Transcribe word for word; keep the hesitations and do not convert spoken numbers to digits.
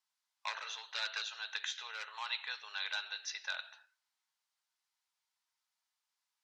El resultat és una textura harmònica d'una gran densitat.